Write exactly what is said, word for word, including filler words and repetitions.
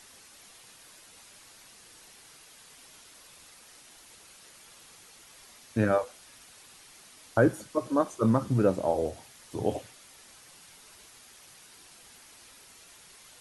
Ja, falls du was machst, dann machen wir das auch. So.